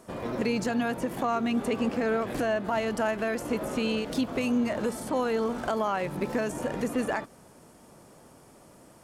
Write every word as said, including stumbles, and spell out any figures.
Regenerative farming, taking care of the biodiversity, keeping the soil alive, because this is actually